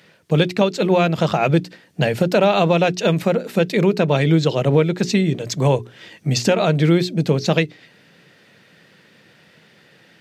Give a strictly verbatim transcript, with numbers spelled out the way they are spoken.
ፖለቲካዊ ጽልዋ ንኸዓብት ናይ ፈጠራ ኣባላት ጨንፈር ፈጢሩ ተባሂሉ ዝቐረበሉ ክሲ ይነጽጎ ሚስተር አንድሪውስ ብተወሳኺ